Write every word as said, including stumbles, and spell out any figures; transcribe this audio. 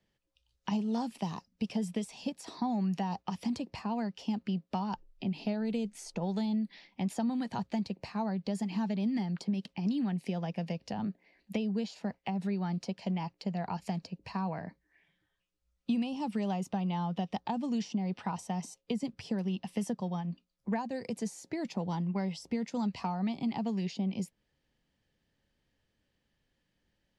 I love that because this hits home that authentic power can't be bought, inherited, stolen, and someone with authentic power doesn't have it in them to make anyone feel like a victim. They wish for everyone to connect to their authentic power. You may have realized by now that the evolutionary process isn't purely a physical one. Rather, it's a spiritual one where spiritual empowerment and evolution is